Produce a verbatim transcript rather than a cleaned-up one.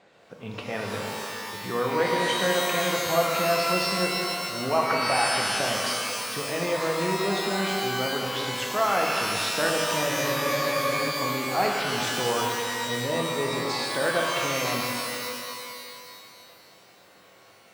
in Canada. If you're a regular Startup Canada podcast listener, welcome back and thanks. To any of our new listeners, remember to subscribe to the Startup Canada on the iTunes Store, and then visit startup can